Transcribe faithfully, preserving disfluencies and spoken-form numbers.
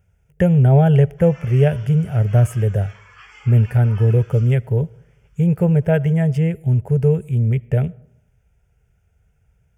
ᱢᱤᱫᱴᱟᱝ ᱱᱟᱣᱟ ᱞᱮᱯᱴᱚᱯ ᱨᱮᱭᱟᱜ ᱜᱤᱧ ᱟᱨᱫᱟᱥ ᱞᱮᱫᱟ, ᱢᱮᱱᱠᱷᱟᱱ ᱜᱚᱲᱚ ᱠᱟᱹᱢᱤᱭᱟᱹ ᱠᱚ ᱤᱧ ᱠᱚ ᱢᱮᱛᱟᱫᱤᱧᱟ ᱡᱮ ᱩᱱᱠᱩ ᱫᱚ ᱤᱧ ᱢᱤᱫᱴᱟᱝ